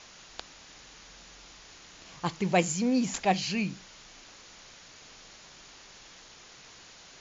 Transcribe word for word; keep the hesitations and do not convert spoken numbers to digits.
а ты возьми скажи